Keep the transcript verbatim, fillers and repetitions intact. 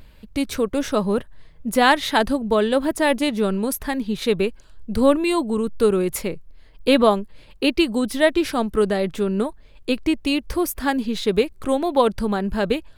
একটি ছোট শহর, যার সাধক বল্লভাচার্যের জন্মস্থান হিসেবে ধর্মীয় গুরুত্ব রয়েছে এবং এটি গুজরাটি সম্প্রদায়ের জন্য একটি তীর্থস্থান হিসেবে ক্রমবর্ধমানভাবে